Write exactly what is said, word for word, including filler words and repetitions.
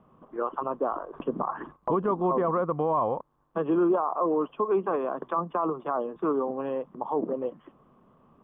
ပြီးတော့ဆန္ဒပြဖြစ်ပါတယ်ကိုကျော်ကိုတယောက်တည်းသဘောရောအဲဒီလိုရဟိုချိုးကိစ္စရအကြောင်းကြားလို့ရတယ်ဆိုရုံနဲ့မဟုတ်ဘဲနဲ့